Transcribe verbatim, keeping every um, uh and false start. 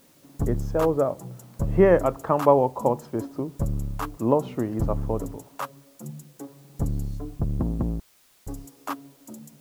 it sells out. Here at Camberwell Courts Phase two, luxury is affordable.